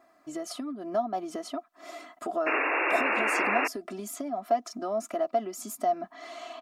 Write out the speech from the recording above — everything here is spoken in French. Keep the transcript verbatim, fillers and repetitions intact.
de normalisation pour euh, progressivement se glisser en fait dans ce qu'elle appelle le système.